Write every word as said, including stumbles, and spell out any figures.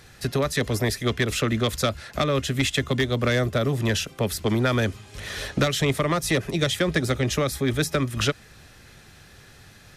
Sytuacja poznańskiego pierwszoligowca, ale oczywiście Kobiego Bryanta również powspominamy. Dalsze informacje. Iga Świątek zakończyła swój występ w grze